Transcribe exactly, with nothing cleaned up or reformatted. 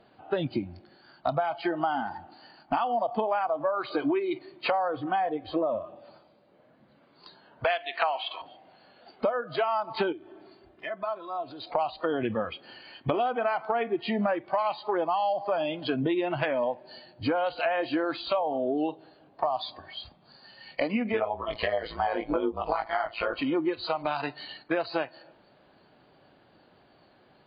thinking, about your mind. Now, I want to pull out a verse that we charismatics love. Baptist. Third John two. Everybody loves this prosperity verse. Beloved, I pray that you may prosper in all things and be in health, just as your soul prospers. And you get over in a charismatic movement like our church, and you'll get somebody, they'll say,